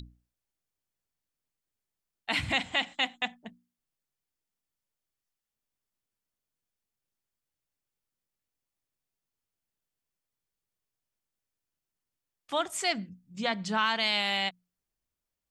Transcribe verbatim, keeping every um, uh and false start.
Forse viaggiare